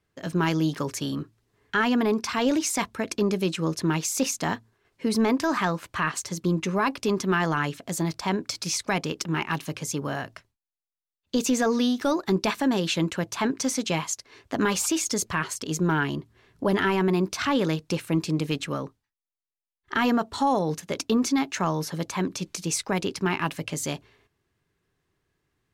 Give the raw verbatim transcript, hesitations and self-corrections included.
of my legal team. I am an entirely separate individual to my sister, whose mental health past has been dragged into my life as an attempt to discredit my advocacy work. It is illegal and defamation to attempt to suggest that my sister's past is mine, when I am an entirely different individual. I am appalled that internet trolls have attempted to discredit my advocacy.